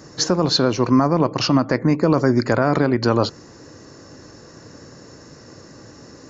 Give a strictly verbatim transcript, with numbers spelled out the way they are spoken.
La resta de la seva jornada la persona tècnica la dedicarà a realitzar les